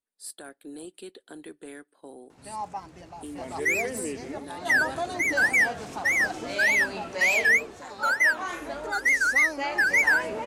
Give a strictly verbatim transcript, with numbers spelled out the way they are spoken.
stark naked under bare poles.